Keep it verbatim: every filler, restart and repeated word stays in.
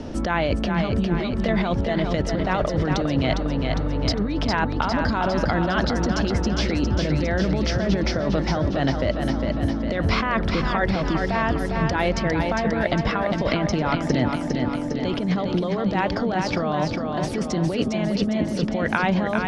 diet can help you reap their health benefits without overdoing it. To recap, avocados are not just a tasty treat, but a veritable treasure trove of health benefits. They're packed with heart-healthy fats, dietary fiber, and powerful antioxidants. They can help lower bad cholesterol, assist in weight management, support eye health,